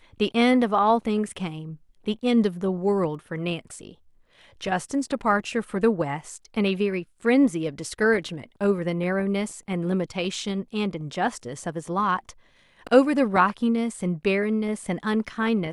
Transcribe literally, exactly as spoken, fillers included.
The end of all things came, the end of the world for Nancy. Justin's departure for the West, and a very frenzy of discouragement over the narrowness and limitation and injustice of his lot, over the rockiness and barrenness and unkindness